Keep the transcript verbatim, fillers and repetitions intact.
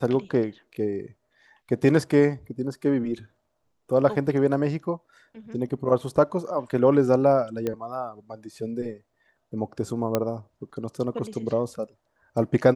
Es algo que, Claro. que, que tienes que, que tienes que vivir. Toda la Oh, gente que viene a México ujú. tiene que probar sus tacos, aunque luego les da la, la llamada maldición de, de Moctezuma, ¿verdad? Porque no están ¿Cuál es esa? acostumbrados al, al picante.